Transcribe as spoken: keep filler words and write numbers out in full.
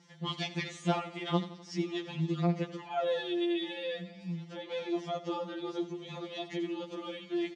non interessati, no? Sì, mi è venuto anche a trovare tra i miei che ho fatto delle cose bruciate, mi è anche venuto a trovare il